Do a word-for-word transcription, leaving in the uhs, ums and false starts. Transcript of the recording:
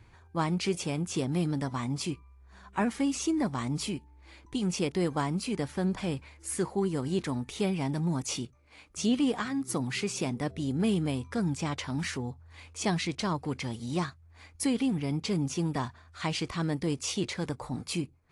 玩之前姐妹们的玩具，而非新的玩具，并且对玩具的分配似乎有一种天然的默契。吉利安总是显得比妹妹更加成熟，像是照顾者一样。最令人震惊的还是他们对汽车的恐惧。